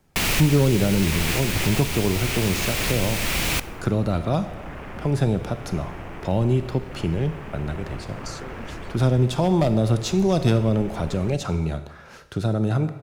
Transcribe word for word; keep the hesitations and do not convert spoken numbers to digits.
신규원이라는 이름으로 본격적으로 활동을 시작해요. 그러다가 평생의 파트너 버니 토핀을 만나게 되죠. 두 사람이 처음 만나서 친구가 되어가는 과정의 장면, 두 사람이 함께